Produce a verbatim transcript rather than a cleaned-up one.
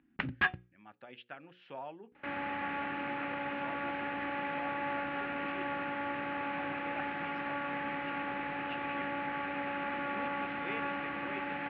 O nematóide está no solo.